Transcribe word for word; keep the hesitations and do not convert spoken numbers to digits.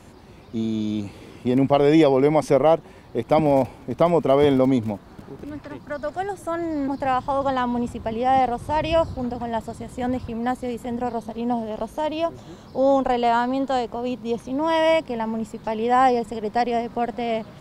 y, y en un par de días volvemos a cerrar, estamos, estamos otra vez en lo mismo. Nuestros protocolos son, hemos trabajado con la Municipalidad de Rosario, junto con la Asociación de Gimnasios y Centros Rosarinos de Rosario. Hubo un relevamiento de COVID diecinueve que la Municipalidad y el Secretario de Deporte